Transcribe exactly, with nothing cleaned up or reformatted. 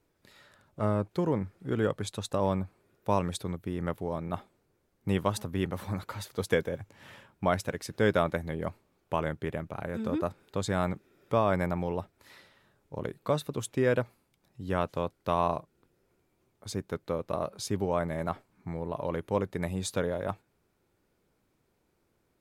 Turun yliopistosta on valmistunut viime vuonna, niin vasta viime vuonna kasvatustieteiden maisteriksi. Töitä on tehnyt jo paljon pidempään ja mm-hmm. tuota, tosiaan pääaineena mulla oli kasvatustiede ja tota, sitten tuota, sivuaineina mulla oli poliittinen historia ja